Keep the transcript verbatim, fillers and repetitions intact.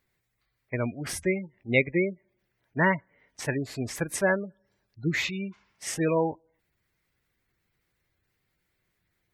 Jenom ústy? Někdy? Ne, celým svým srdcem, duší, silou.